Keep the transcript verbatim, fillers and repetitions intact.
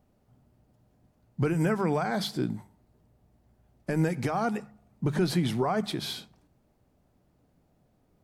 but it never lasted. And that God, because he's righteous,